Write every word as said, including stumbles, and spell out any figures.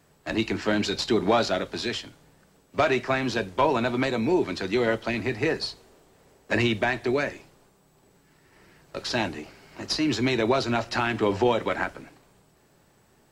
And he confirms that Stewart was out of position. But he claims that Boland never made a move until your airplane hit his. Then he banked away. Look, Sandy, it seems to me there was enough time to avoid what happened.